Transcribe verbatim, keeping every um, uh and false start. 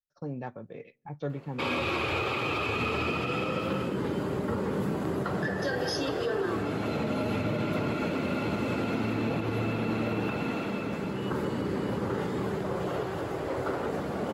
cleaned up a bit after becoming. 갑자기 일어나.